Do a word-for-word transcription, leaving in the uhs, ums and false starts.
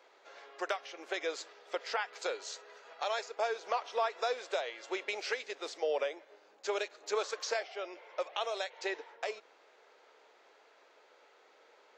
production figures for tractors. And I suppose, much like those days, we've been treated this morning to, an, to a succession of unelected